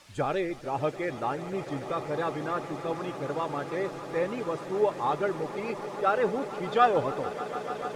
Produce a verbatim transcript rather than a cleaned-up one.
જ્યારે ગ્રાહકે લાઇનની ચિંતા કર્યા વિના ચૂકવણી કરવા માટે તેની વસ્તુઓ આગળ મૂકી ત્યારે હું ખીજાયો હતો.